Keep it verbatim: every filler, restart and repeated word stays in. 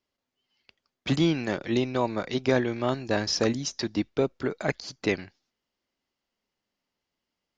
Pline les nomme également dans sa liste des peuples aquitains.